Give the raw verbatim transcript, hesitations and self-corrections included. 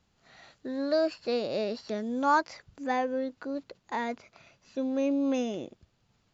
Lucy is not very good at swimming.